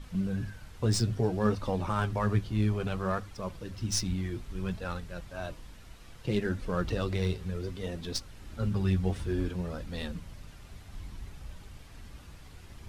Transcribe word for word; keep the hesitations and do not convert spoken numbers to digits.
And then a place in Fort Worth called Heim Barbecue. Whenever Arkansas played T C U, we went down and got that catered for our tailgate, and it was, again, just unbelievable food. And we're like, man,